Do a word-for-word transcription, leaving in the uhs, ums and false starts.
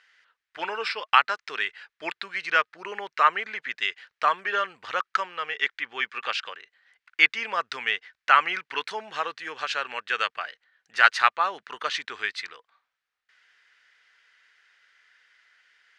পনেরোশো আটাত্তরে পর্তুগিজরা পুরনো তামিল লিপিতে তাম্বিরান ভারাক্কাম নামে একটি বই প্রকাশ করে। এটির মাধ্যমে তামিল প্রথম ভারতীয় ভাষার মর্যাদা পায়, যা ছাপা ও প্রকাশিত হয়েছিল।